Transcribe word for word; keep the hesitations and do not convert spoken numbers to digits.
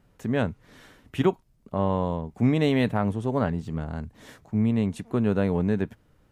같으면 비록 어, 국민의힘의 당 소속은 아니지만 국민의힘 집권 여당의 원내대표